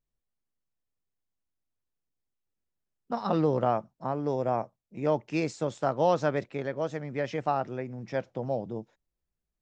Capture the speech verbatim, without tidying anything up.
No, allora, allora, io ho chiesto sta cosa perché le cose mi piace farle in un certo modo.